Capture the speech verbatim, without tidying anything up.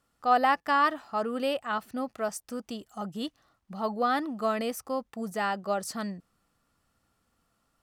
कलाकारहरूले आफ्नो प्रस्तुतिअघि भगवान गणेशको पूजा गर्छन्।